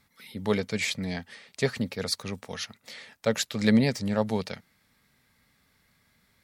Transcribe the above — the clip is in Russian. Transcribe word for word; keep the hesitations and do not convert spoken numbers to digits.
и более точные техники расскажу позже. Так что для меня это не работа.